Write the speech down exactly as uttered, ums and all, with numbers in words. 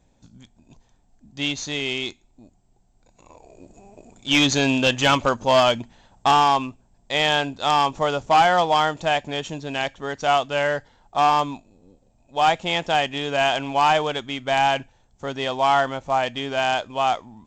D C using the jumper plug. Um, and um, for the fire alarm technicians and experts out there, um, why can't I do that, and why would it be bad for the alarm if I do that?